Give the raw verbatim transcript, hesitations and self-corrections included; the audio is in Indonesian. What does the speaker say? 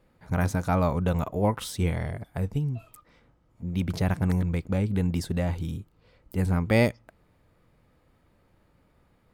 ngerasa kalau udah nggak works ya, I think dibicarakan dengan baik-baik dan disudahi. Jangan sampai